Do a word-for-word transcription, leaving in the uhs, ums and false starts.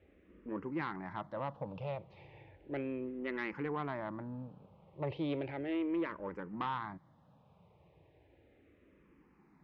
หมดทุกอย่างเลยครับแต่ว่าผมแค่มันยังไงเขาเรียกว่าอะไรอ่ะมันบางทีมันทำให้ไม่อยากออกจากบ้าน